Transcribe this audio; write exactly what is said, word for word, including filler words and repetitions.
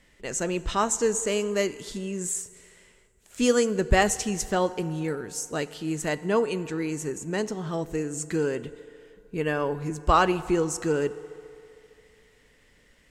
I mean, Pasta is saying that he's feeling the best he's felt in years. Like, he's had no injuries, his mental health is good, you know, his body feels good.